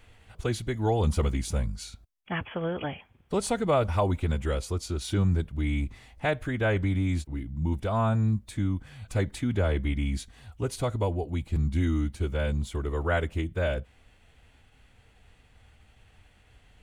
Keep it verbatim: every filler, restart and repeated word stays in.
plays a big role in some of these things. Absolutely. Let's talk about how we can address. Let's assume that we had prediabetes, we moved on to type two diabetes. Let's talk about what we can do to then sort of eradicate that.